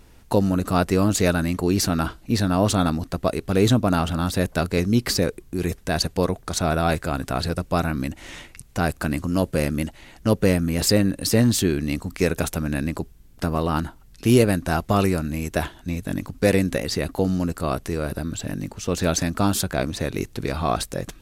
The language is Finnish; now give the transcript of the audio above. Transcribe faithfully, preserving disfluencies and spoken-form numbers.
kommunikaatio on siellä niin kuin isona, isona osana, mutta pa- paljon isompana osana on se, että okei, miksi se yrittää se porukka saada aikaan niitä asioita paremmin taikka niin kuin nopeammin, nopeammin ja sen, sen syyn niin kuin kirkastaminen niin kuin tavallaan lieventää paljon niitä, niitä niin kuin perinteisiä kommunikaatioja ja tämmöiseen niin kuin sosiaaliseen kanssakäymiseen liittyviä haasteita.